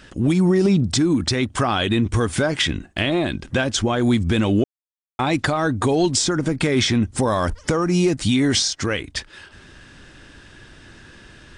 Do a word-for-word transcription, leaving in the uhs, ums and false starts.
We really do take pride in perfection, and that's why we've been awarded I C A R Gold certification for our thirtieth year straight.